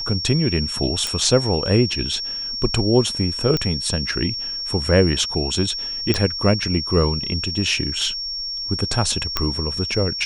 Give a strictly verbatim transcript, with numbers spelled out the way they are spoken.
continued in force for several ages, but towards the thirteenth century, for various causes, it had gradually grown into disuse, with the tacit approval of the Church.